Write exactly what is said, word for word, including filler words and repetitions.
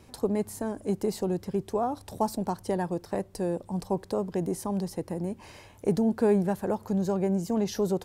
Quatre médecins étaient sur le territoire, trois sont partis à la retraite entre octobre et décembre de cette année. Et donc il va falloir que nous organisions les choses autrement.